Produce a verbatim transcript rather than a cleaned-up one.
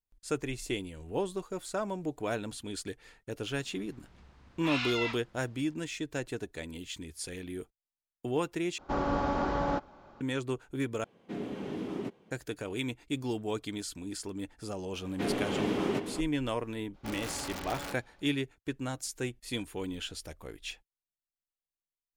сотрясением воздуха в самом буквальном смысле. Это же очевидно. Но было бы обидно считать это конечной целью. Вот речь между вибрациями как таковыми и глубокими смыслами, заложенными, скажем, в си-минорной мессе Баха или пятнадцатой симфонии Шостаковича.